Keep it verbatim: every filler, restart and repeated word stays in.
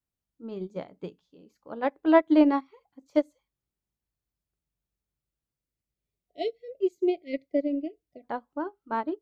मिल जाए। देखिए इसको उलट-पलट लेना है अच्छे से। अब हम इसमें ऐड करेंगे कटा हुआ बारीक